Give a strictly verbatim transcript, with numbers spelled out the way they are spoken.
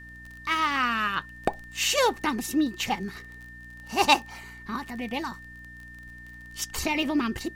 А, šup tam s míčem. Hehe, no to by bylo. Střelivo mám připravené.